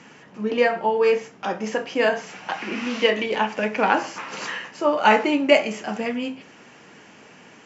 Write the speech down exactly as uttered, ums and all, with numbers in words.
William always uh, disappears immediately after class. So I think that is a very